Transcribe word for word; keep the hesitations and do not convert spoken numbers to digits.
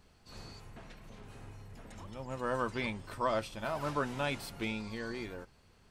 I don't remember ever being crushed, and I don't remember knights being here either.